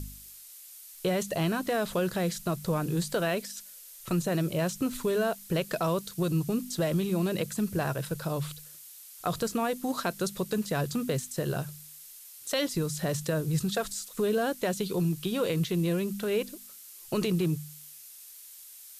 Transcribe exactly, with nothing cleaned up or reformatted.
Er ist einer der erfolgreichsten Autoren Österreichs. Von seinem ersten Thriller Blackout wurden rund zwei Millionen Exemplare verkauft. Auch das neue Buch hat das Potenzial zum Bestseller. Celsius heißt der Wissenschaftsthriller, der sich um Geoengineering dreht und in dem